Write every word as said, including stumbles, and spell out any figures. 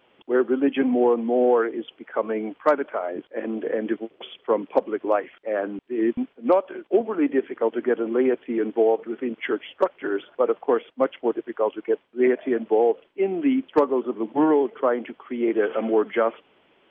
where religion more and more is becoming privatized and, and divorced from public life. And it's not overly difficult to get a laity involved within church structures, but of course much more difficult to get laity involved in the struggles of the world trying to create a, a more just